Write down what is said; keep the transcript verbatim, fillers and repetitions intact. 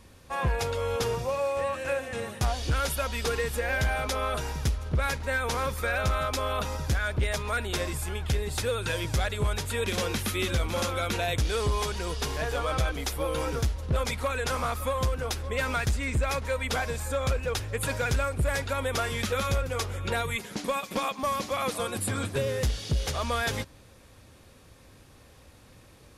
Non-stop you go to Teramo. Back then one fell more. Now I get money, yeah, they see me killing shows. Everybody wanna chill, they wanna feel among. I'm like, no, no, that's all about me phone. No. Don't be calling on my phone, no. Me and my G's all good, we riding solo. It took a long time coming, man, you don't know. Now we pop, pop more balls on a Tuesday. I'm on every